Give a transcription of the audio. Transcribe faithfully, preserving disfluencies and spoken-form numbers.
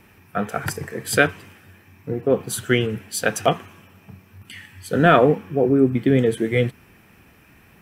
Fantastic, accept. We've got the screen set up. So now what we will be doing is we're going to